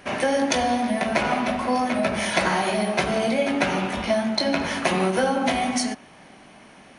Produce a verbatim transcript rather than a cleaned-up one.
The diner around the corner, I am waiting at the counter for the man to